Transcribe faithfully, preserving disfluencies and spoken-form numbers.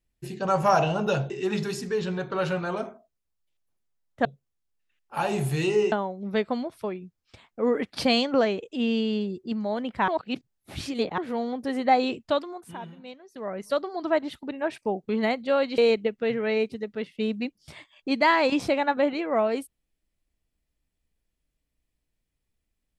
fica na varanda, eles dois se beijando, né, pela janela. Aí vê. Então, vê como foi. O Chandler e, e Mônica juntos, e daí todo mundo sabe, menos Ross. Todo mundo vai descobrindo aos poucos, né? Joey, depois Rachel, depois Phoebe. E daí chega na vez de Ross.